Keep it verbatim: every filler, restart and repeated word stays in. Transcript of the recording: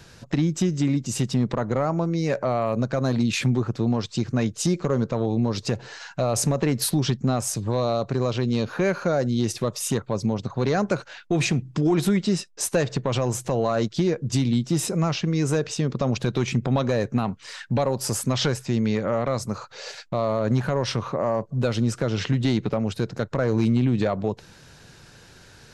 Смотрите, делитесь этими программами. На канале «Ищем выход» вы можете их найти. Кроме того, вы можете смотреть, слушать нас в приложениях Эхо. Они есть во всех возможных вариантах. В общем, пользуйтесь, ставьте, пожалуйста, лайки, делитесь нашими записями, потому что это очень помогает нам бороться с нашествиями разных нехороших, даже не скажешь, людей, потому что это, как правило, и не люди, а боты.